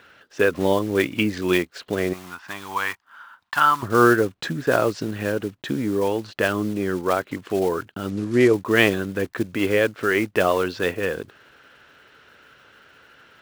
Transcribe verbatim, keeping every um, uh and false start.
said Longley, easily explaining the thing away. Tom heard of two thousand head of two-year-olds down near Rocky Ford on the Rio Grande that could be had for eight dollars a head.